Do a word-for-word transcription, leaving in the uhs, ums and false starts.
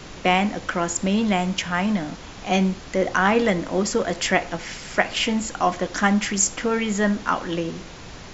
banned across mainland China, and the island also attracts a fraction of the country's tourism outlay.